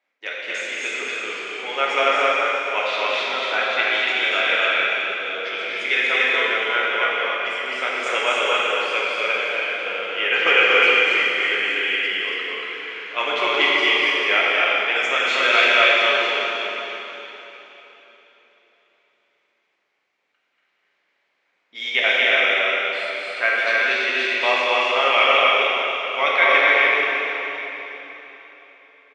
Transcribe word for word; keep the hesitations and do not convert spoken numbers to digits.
Ya, kesinlikle katılıyorum. Bu konular zaten başlı başına bence eğitimle de alakalı. Eee, çözülmesi gereken problemler de var ama biz bu yüzden sabah sabah konuşsak bu sefer, eee, bir yere varamıyoruz. Yeterince eğitim yok. Ama çok keyifliydi ya. Ya, en azından bir şeyler aydınlatmış olduk. İyi geldi ya. Kendi içimde çeliştiğim bazı bazılar vardı ama muhakkak